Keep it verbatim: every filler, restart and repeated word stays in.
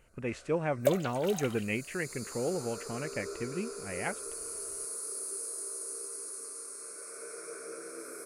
But they still have no knowledge of the nature and control of Ultronic activity? I asked.